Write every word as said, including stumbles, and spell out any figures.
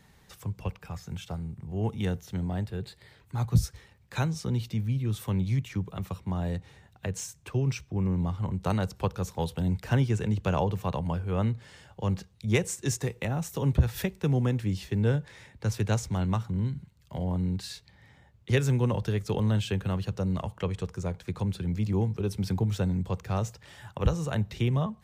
von Podcasts entstanden, wo ihr zu mir meintet, Markus, kannst du nicht die Videos von YouTube einfach mal als Tonspur nur machen und dann als Podcast rausbringen? Kann ich jetzt endlich bei der Autofahrt auch mal hören. Und jetzt ist der erste und perfekte Moment, wie ich finde, dass wir das mal machen. Und ich hätte es im Grunde auch direkt so online stellen können, aber ich habe dann auch, glaube ich, dort gesagt, wir kommen zu dem Video. Würde jetzt ein bisschen komisch sein in dem Podcast. Aber das ist ein Thema,